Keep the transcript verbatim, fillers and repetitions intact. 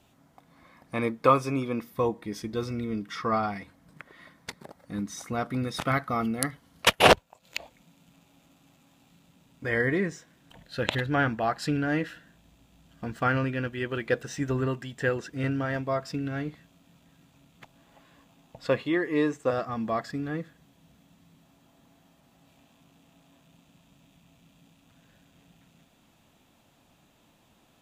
And it doesn't even focus. It doesn't even try. And slapping this back on there. There it is. So here's my unboxing knife. I'm finally going to be able to get to see the little details in my unboxing knife. So here is the unboxing knife.